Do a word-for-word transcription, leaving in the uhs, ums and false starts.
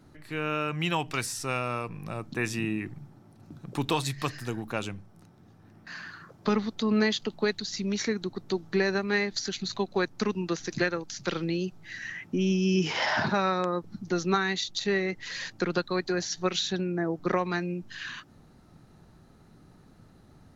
а, минал през а, тези... по този път, да го кажем? Първото нещо, което си мислех докато гледаме, всъщност колко е трудно да се гледа отстрани и а, да знаеш, че труда, който е свършен, е огромен.